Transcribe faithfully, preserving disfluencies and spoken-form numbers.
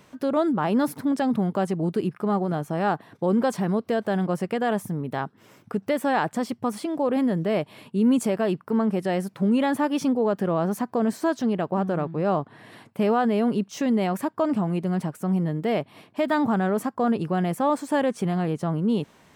드론 마이너스 통장 돈까지 모두 입금하고 나서야 뭔가 잘못되었다는 것을 깨달았습니다. 그때서야 아차 싶어서 신고를 했는데 이미 제가 입금한 계좌에서 동일한 사기 신고가 들어와서 사건을 수사 중이라고 하더라고요. 음. 대화 내용, 입출 내역, 사건 경위 등을 작성했는데 해당 관할로 사건을 이관해서 수사를 진행할 예정이니